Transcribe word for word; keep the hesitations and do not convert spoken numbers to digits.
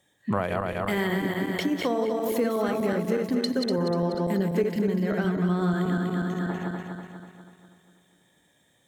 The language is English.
Right, all right, all right. And people feel like they're a victim to the world and a victim in their own mind.